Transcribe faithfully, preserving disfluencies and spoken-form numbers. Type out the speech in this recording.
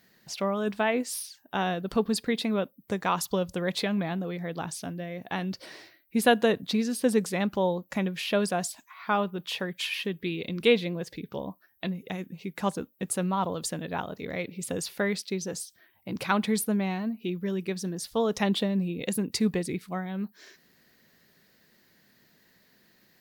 pastoral advice. Uh, the Pope was preaching about the gospel of the rich young man that we heard last Sunday. And he said that Jesus's example kind of shows us how the church should be engaging with people. And he, he calls it, it's a model of synodality, right? He says, first, Jesus encounters the man. He really gives him his full attention. He isn't too busy for him.